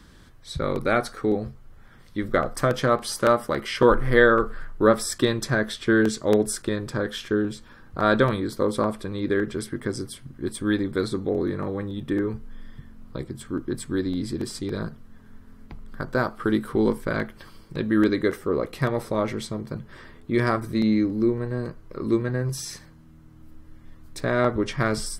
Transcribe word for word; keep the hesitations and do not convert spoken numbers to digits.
So that's cool. You've got touch-up stuff like short hair, rough skin textures, old skin textures. I uh, don't use those often either, just because it's it's really visible, you know, when you do. Like it's it's really easy to see that. Got that pretty cool effect. It'd be really good for like camouflage or something. You have the lumina, luminance tab, which has